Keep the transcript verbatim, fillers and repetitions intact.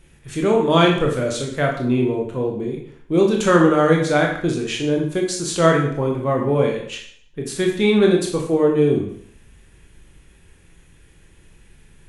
"If you don't mind, Professor," Captain Nemo told me, "we'll determine our exact position and fix the starting point of our voyage. It's fifteen minutes before noon."